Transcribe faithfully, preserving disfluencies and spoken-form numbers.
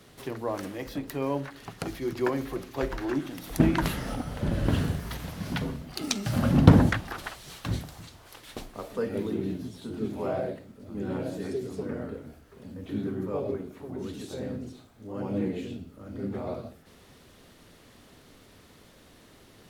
Tim Brown, New Mexico. If you'll join for the Pledge of Allegiance, please. I pledge allegiance to the flag of the United States of America and to the republic for which it stands, one nation, under God,